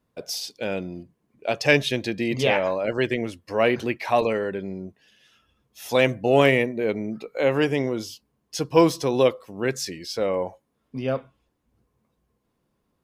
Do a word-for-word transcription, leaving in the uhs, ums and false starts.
and attention to detail. Yeah. Everything was brightly colored and flamboyant, and everything was supposed to look ritzy. So, yep.